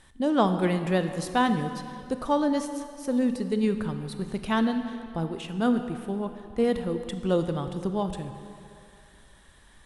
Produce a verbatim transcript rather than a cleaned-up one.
No longer in dread of the Spaniards, the colonists saluted the newcomers with the cannon by which a moment before they had hoped to blow them out of the water.